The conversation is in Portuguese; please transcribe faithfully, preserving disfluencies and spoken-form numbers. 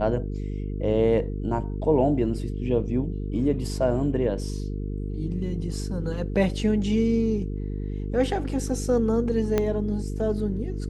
É na Colômbia, não sei se tu já viu, Ilha de San Andreas. Ilha de San Andreas, é pertinho de... Eu achava que essa San Andreas aí era nos Estados Unidos.